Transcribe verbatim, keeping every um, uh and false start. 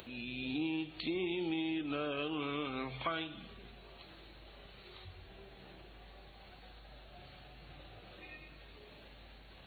من الحي